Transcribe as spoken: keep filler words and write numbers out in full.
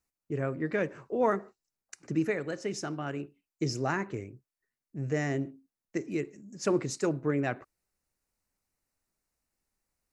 you know, you're good. Or to be fair, let's say somebody is lacking, then the, you, someone could still bring that